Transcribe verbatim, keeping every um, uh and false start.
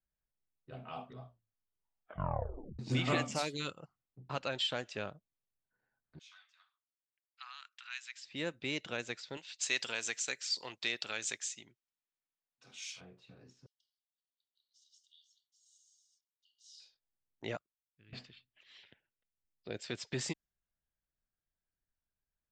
Ja, Adler. Wie viele Tage hat ein Schaltjahr? A dreihundertvierundsechzig, B dreihunderfünfundsechzig, C dreihundertsechsundsechzig und D dreihundertsiebenundsiebzig. Das Schaltjahr ist. Ja, richtig. So, jetzt wird's ein bisschen.